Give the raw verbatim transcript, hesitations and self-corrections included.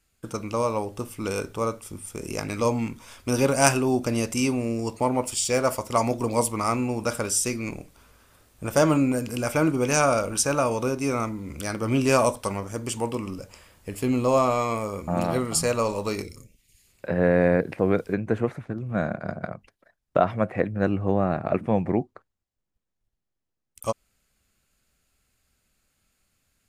كده اللي هو لو طفل اتولد في, في يعني اللي هو م- من غير اهله وكان يتيم واتمرمط في الشارع فطلع مجرم غصب عنه ودخل السجن و... انا فاهم ان ال- الافلام اللي بيبقى ليها رسالة او قضية دي انا يعني بميل ليها اكتر، ما بحبش برضو ال- الفيلم اللي هو من غير اه رسالة ولا قضية. آه، طب انت شفت فيلم آه، بتاع احمد حلمي ده اللي هو الف مبروك؟